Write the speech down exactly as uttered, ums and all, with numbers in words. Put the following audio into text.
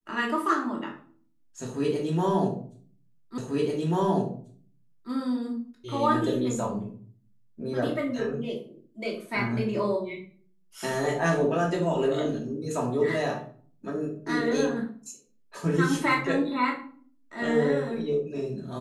อะไรก็ฟังหมดอ่ะสควิดแอนิมอลสควิดแอนิมอลอืมเพราะว่ามันจะนี่เป็นมีสองมีแบบเพราะนี่เป็นยุทั้งคเด็กเด็กแฟอ่า บเรดิโอไงอ่าอ่าผมกำลังจะบอกเลยมันมันมีสองยุคเลยอ่ะมันเอีไออ ทั้งโพลิแฟบทั้งแคทเออเออก็ยุคหนึ่งอ๋อ